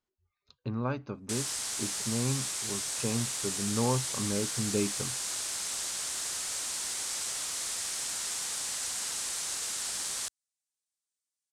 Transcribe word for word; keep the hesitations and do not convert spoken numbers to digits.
In light of this, its name was changed to the North American datum.